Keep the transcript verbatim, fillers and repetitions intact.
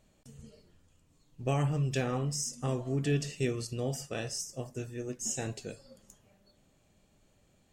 Barham Downs are wooded hills north-west of the village centre.